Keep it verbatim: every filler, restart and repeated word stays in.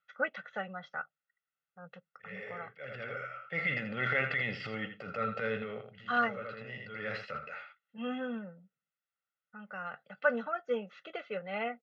すごいたくさんいました。あのとあの頃。ええ、あ、じゃあ、北京で乗り換える時にそういった団体のおじいちゃん、はい。おばあちゃんに乗り合わせたんだ。うん。なんかやっぱ日本人好きですよね。